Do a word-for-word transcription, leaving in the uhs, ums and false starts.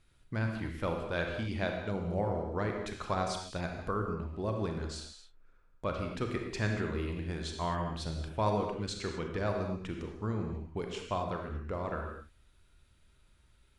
Matthew felt that he had no moral right to clasp that burden of loveliness, but he took it tenderly in his arms and followed Mister Waddell into the room which father and daughter